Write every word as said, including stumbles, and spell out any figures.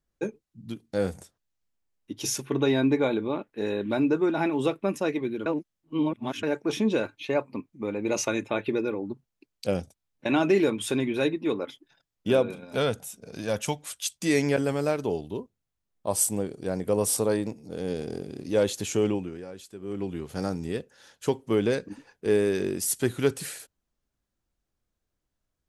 Du- Evet. iki sıfırda yendi galiba. Ee, ben de böyle hani uzaktan takip ediyorum. Ben maça yaklaşınca şey yaptım. Böyle biraz hani takip eder oldum. Evet. Fena değil ya, bu sene güzel gidiyorlar. Ee, Ya evet. Ya çok ciddi engellemeler de oldu. Aslında yani Galatasaray'ın e, ya işte şöyle oluyor ya işte böyle oluyor falan diye çok böyle e, spekülatif